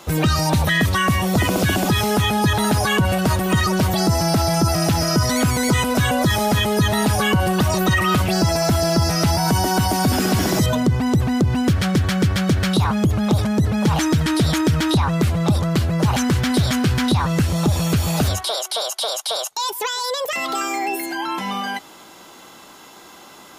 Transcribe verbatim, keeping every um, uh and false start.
It's raining tacos.